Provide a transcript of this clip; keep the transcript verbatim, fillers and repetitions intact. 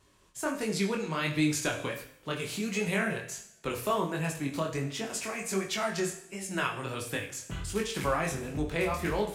Some things you wouldn't mind being stuck with, like a huge inheritance. But a phone that has to be plugged in just right so it charges is not one of those things. Switch to Verizon and we'll pay off your old